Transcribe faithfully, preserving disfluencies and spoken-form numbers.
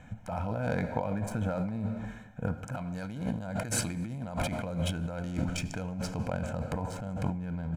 tahle koalice žádný, tam měli nějaké sliby, například, že dají učitelům sto padesát procent průměrné